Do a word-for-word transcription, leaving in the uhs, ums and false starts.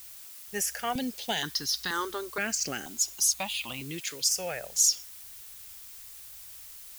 This common plant is found on grasslands, especially neutral soils.